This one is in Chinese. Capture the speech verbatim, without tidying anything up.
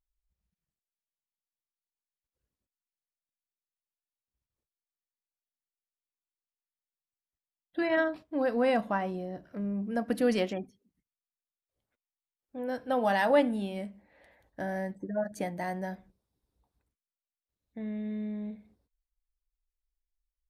对呀，我我也怀疑，嗯，那不纠结这题。那那我来问你，嗯，比较简单的，嗯，